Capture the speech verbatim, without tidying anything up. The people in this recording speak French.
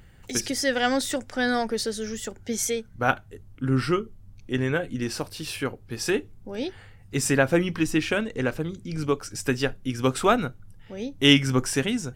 Est-ce que c'est vraiment surprenant que ça se joue sur P C ? Bah, le jeu, Elena, il est sorti sur P C. Oui. Et c'est la famille PlayStation et la famille Xbox. C'est-à-dire Xbox One oui. et Xbox Series